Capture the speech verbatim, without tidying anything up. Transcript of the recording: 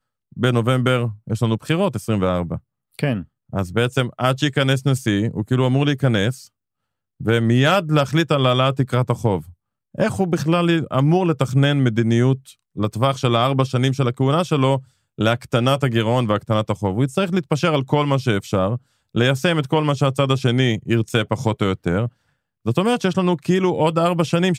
בנובמבר יש לנו בחירות עשרים וארבע. כן. אז בעצם עד שיכנס נשיא, הוא כאילו אמור להיכנס, ומיד להחליט על העלאת תקרת החוב. איך הוא בכלל אמור לתכנן מדיניות לטווח של הארבע שנים של הכהונה שלו, להקטנת הגירעון והקטנת החוב? הוא יצטרך להתפשר על כל מה שאפשר, ליישם את כל מה שהצד השני ירצה פחות או יותר. זאת אומרת שיש לנו כאילו עוד ארבע שנים